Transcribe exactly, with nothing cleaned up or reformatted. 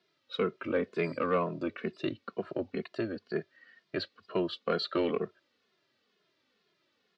circulating around the critique of objectivity is proposed by a scholar.